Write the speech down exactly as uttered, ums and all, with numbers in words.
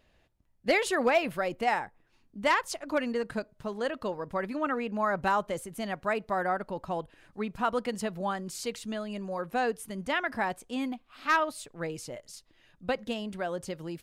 There's your wave right there. That's according to the Cook Political Report. If you want to read more about this, it's in a Breitbart article called Republicans Have Won six million More Votes Than Democrats in House Races, but Gained Relatively